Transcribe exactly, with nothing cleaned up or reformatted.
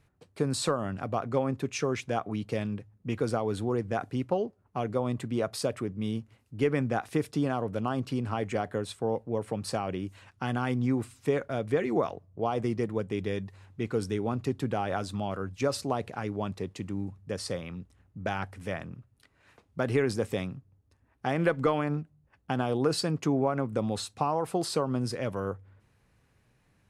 concern about going to church that weekend because I was worried that people are going to be upset with me, given that fifteen out of the nineteen hijackers for, were from Saudi. And I knew fa- uh, very well why they did what they did, because they wanted to die as martyrs, just like I wanted to do the same back then. But here's the thing. I ended up going and I listened to one of the most powerful sermons ever